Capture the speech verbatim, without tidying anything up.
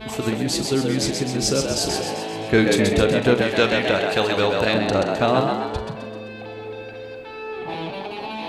For the use of their music in this episode, go to w w w dot kelly bell band dot com